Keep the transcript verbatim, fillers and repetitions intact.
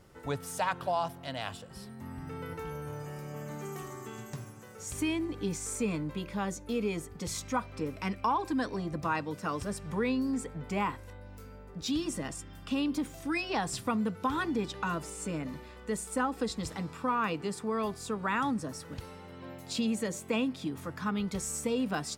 with sackcloth and ashes. Sin is sin because it is destructive and ultimately, the Bible tells us, brings death. Jesus came to free us from the bondage of sin, the selfishness and pride this world surrounds us with. Jesus, thank you for coming to save us,